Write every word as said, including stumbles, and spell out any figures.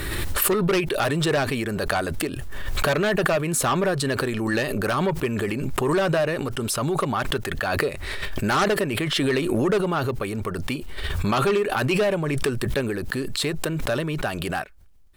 Fulbright அறிஞராக இருந்த காலத்தில் கர்நாடகாவின் சாம்ராஜ் நகரில் உள்ள கிராம பெண்களின் பொருளாதார மற்றும் சமூக மாற்றத்திற்காக நாடக நிகழ்ச்சிகளை ஊடகமாக பயன்படுத்தி மகளிர் அதிகாரமளித்தல் திட்டங்களுக்கு சேத்தன் தலைமை தாங்கினார்.